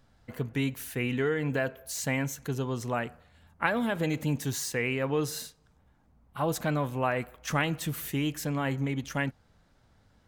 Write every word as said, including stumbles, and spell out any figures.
like a big failure in that sense, because I was like, I don't have anything to say. I was, I was kind of like trying to fix and like maybe trying